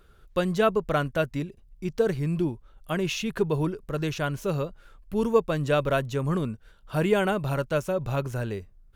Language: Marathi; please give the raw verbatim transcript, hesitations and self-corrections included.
पंजाब प्रांतातील इतर हिंदू आणि शीखबहुल प्रदेशांसह पूर्व पंजाब राज्य म्हणून हरियाणा भारताचा भाग झाले.